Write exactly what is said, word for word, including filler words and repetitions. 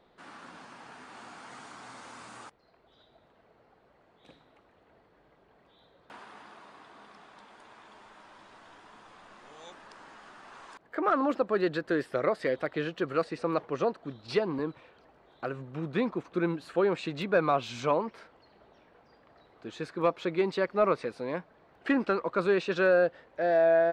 Come on, można powiedzieć, że to jest Rosja i takie rzeczy w Rosji są na porządku dziennym, ale w budynku, w którym swoją siedzibę ma rząd, to już jest chyba przegięcie jak na Rosję, co nie? Film ten okazuje się, że e,